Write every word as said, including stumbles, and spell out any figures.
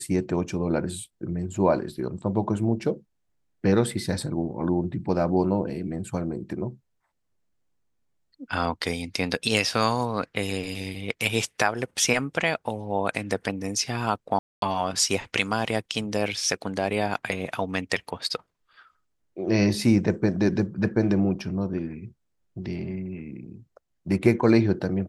siete, ocho dólares mensuales, digamos. Tampoco es mucho, pero sí se hace algún, algún tipo de abono eh, mensualmente, ¿no? Ah, ok, entiendo. ¿Y eso eh, es estable siempre o en dependencia a cua- a si es primaria, kinder, secundaria, eh, aumenta el costo? Eh, sí, depende, de- depende mucho, ¿no? De, de, de qué colegio también